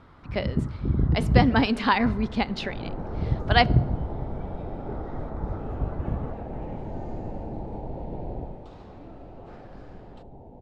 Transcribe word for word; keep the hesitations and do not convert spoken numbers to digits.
because I spend my entire weekend training. But I